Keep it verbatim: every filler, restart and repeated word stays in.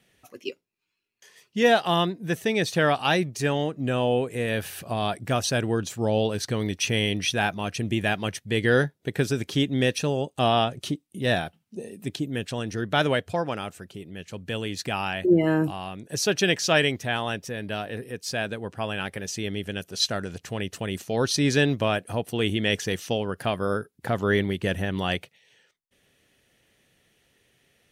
with you. Yeah, um, the thing is, Tara, I don't know if uh, Gus Edwards' role is going to change that much and be that much bigger because of the Keaton Mitchell. Uh, Ke- yeah, the Keaton Mitchell injury. By the way, pour one out for Keaton Mitchell, Billy's guy. Yeah, um, it's such an exciting talent, and uh, it, it's sad that we're probably not going to see him even at the start of the twenty twenty-four season. But hopefully, he makes a full recover recovery, and we get him like.